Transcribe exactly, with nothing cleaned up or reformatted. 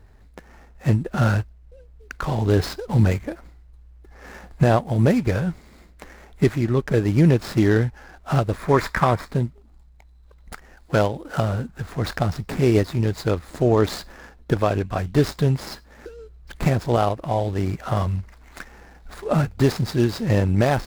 and uh, call this omega. Now omega, if you look at the units here, uh, the force constant, well, uh, the force constant K as units of force divided by distance, cancel out all the um, uh, distances and mass